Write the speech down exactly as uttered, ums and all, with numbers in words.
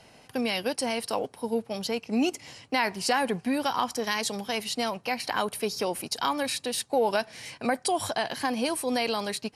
Premier Rutte heeft al opgeroepen om zeker niet naar die zuiderburen af te reizen... om nog even snel een kerstoutfitje of iets anders te scoren. Maar toch uh, gaan heel veel Nederlanders die